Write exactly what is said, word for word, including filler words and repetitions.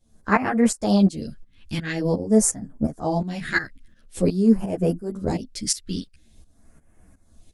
I understand you, and I will listen with all my heart, for you have a good right to speak.